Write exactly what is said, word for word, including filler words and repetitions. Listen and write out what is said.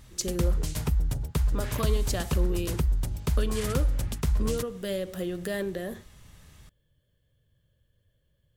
cego ma konyo cato wil onyo nyuto ber pa Uganda